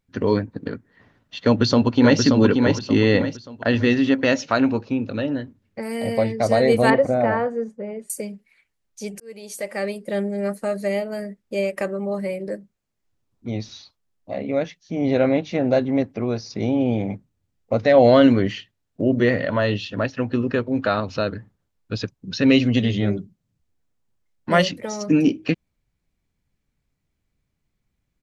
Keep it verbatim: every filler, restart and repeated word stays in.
entrou, entendeu? Acho que é uma opção um pouquinho mais segura, porque às vezes o G P S falha um pouquinho também, né? Aí pode É, acabar já vi levando vários pra. casos desse, de turista acaba entrando numa favela e aí acaba morrendo. Isso. Aí eu acho que geralmente andar de metrô assim, ou até ônibus, Uber é mais, é mais tranquilo que com carro, sabe? Você, você mesmo dirigindo. Uhum. Mas Aí pronto.